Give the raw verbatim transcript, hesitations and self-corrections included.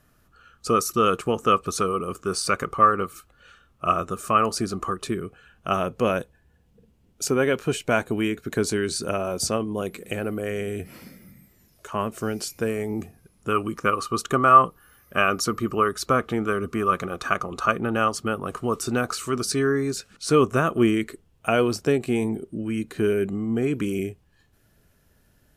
So that's the twelfth episode of this second part of uh, the final season, part two. Uh, but so that got pushed back a week because there's uh, some like anime conference thing the week that was supposed to come out. And so people are expecting there to be like an Attack on Titan announcement, like what's next for the series. So that week, I was thinking we could maybe